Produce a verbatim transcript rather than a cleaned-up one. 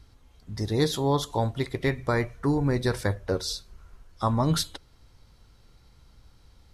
The race was complicated by two major factors, amongst